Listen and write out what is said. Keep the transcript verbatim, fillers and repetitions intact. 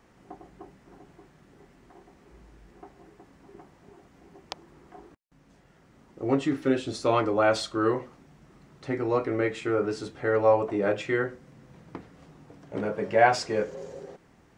Once you've finished installing the last screw, take a look and make sure that this is parallel with the edge here and that the gasket